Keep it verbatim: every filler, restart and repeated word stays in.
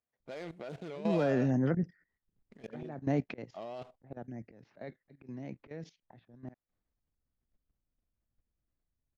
فاهم؟ فاللي ايوه هو يعني الراجل راح يعني يلعب نهائي الكاس، اه راح يلعب نهائي الكاس، فأجل نهائي الكاس عشان